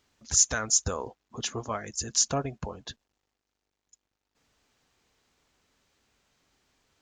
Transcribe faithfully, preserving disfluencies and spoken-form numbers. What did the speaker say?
the standstill, which provides its starting point.